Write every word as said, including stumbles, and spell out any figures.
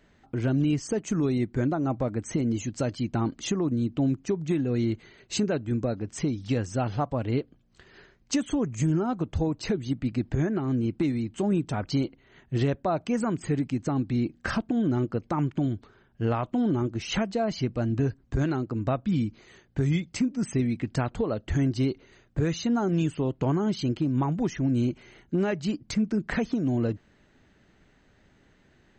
Ramni Sachuloye Penda Ngapa Gatse Nishu Tsachi Tam, Shilo Nitom Chobjiloye, Shinda Dumba Gatse Yaza Lapare. Jitso Junla Goto Chebjipiki Penang Ni Pewi Zongi Tapji, Repa Kezam Seriki Zambi, Katon Nank Tamton, Laton Nank Shaja Shepand, Penang Babi, Peyu Tintu Sevik Tatola Tunje, Pershinang Niso Donan Shinki Mambu Shuni, Naji Tintu Kahinola.